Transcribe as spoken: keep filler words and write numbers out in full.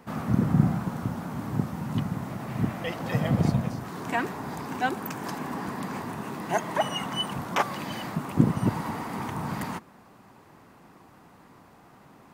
Eet de hermesjes. Kom, kom.